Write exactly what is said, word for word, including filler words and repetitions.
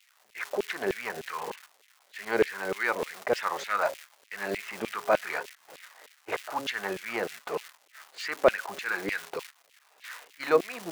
Escuchen el viento, señores en el gobierno, en Casa Rosada, en el Instituto Patria. Escuchen el viento, sepan escuchar el viento. Y lo mismo